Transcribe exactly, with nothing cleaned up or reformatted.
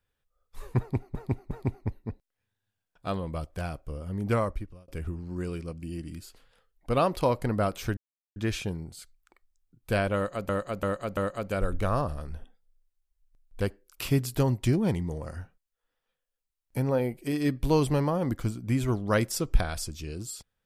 I don't know about that, but I mean, there are people out there who really love the eighties. But I'm talking about traditions that are, are, are, are, are that are gone, that kids don't do anymore. And like, it, it blows my mind because these were rites of passages